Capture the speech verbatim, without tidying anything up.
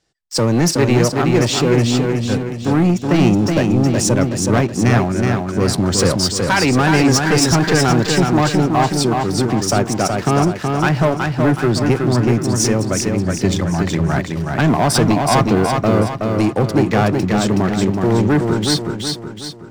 So in this so video, in this video I'm going to show you the three things that you need to set up right now in order to close more sales. Howdy, my name is Chris Hunter, and I'm the Chief Marketing Officer for roofing sites dot com. I help roofers get more leads and sales by getting their digital marketing right. I'm also the author of The Ultimate Guide to Digital Marketing for Roofers.